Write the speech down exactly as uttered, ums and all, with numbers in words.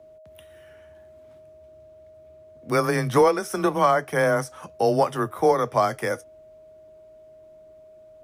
Whether you enjoy listening to podcasts or want to record a podcast,